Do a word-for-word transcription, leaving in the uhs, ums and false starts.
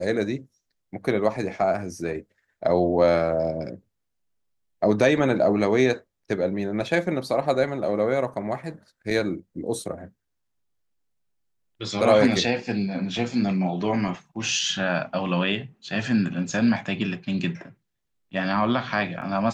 العيلة دي ممكن الواحد يحققها ازاي؟ او آه، او دايما الأولوية تبقى لمين؟ انا شايف ان بصراحة دايما الأولوية رقم واحد هي ال- الأسرة يعني. انت بصراحة أنا رأيك ايه؟ شايف إن أنا شايف إن الموضوع ما فيهوش آه، أولوية. شايف إن الإنسان محتاج الاتنين جدا. يعني هقول لك حاجة. أنا